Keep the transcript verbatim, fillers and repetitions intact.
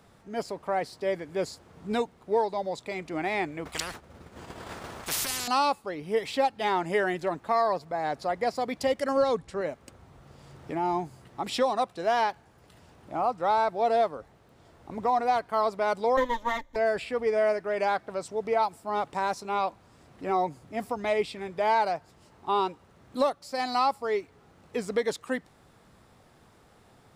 Missile crisis day that this nuke world almost came to an end. Nuke. The San Onofre here, shutdown hearings are in Carlsbad, so I guess I'll be taking a road trip. You know, I'm showing up to that. You know, I'll drive, whatever. I'm going to that Carlsbad. Lori was right there. She'll be there, the great activist. We'll be out in front passing out, you know, information and data on, look, San Onofre is the biggest creep